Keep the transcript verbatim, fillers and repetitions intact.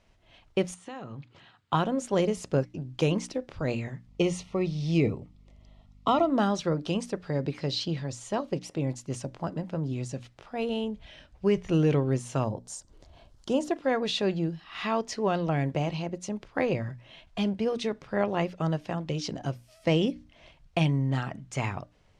If so, Autumn's latest book, Gangster Prayer, is for you. Autumn Miles wrote Gangster Prayer because she herself experienced disappointment from years of praying with little results. Gangster Prayer will show you how to unlearn bad habits in prayer and build your prayer life on a foundation of faith and not doubt.